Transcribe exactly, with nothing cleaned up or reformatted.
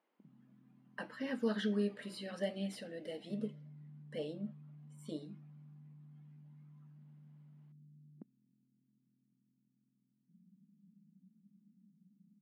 Après avoir joué plusieurs années sur le David, Payne, C.